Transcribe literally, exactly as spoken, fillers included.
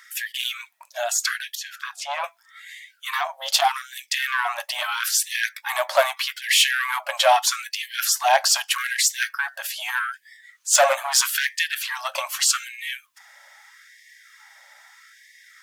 through game uh, startups if that's you. You know, reach out on LinkedIn or on the D O F Slack. I know plenty of people are sharing open jobs on the D O F Slack, so join our Slack group if you're someone who's affected, if you're looking for someone new.